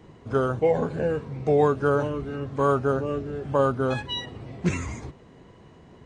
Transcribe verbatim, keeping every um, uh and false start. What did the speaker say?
Burger. Burger. Burger. Burger. Burger. Burger.